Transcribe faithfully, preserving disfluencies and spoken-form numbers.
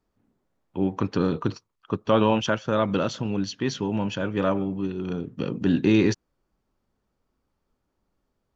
وكنت كنت كنت قاعد وهو مش عارف يلعب بالاسهم والسبيس، وهما مش عارف يلعبوا ب- ب- بالاي اس.